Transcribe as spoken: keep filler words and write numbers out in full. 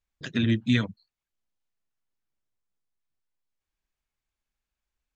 اللي بيبيعوا.